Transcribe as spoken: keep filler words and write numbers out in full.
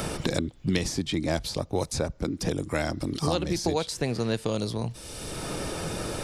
and messaging apps like WhatsApp and Telegram and A lot iMessage. of people watch things on their phone as well.